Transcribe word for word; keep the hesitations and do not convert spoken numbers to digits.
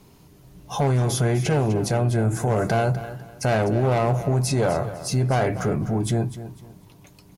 后又随镇武将军傅尔丹在乌兰呼济尔击败准部军。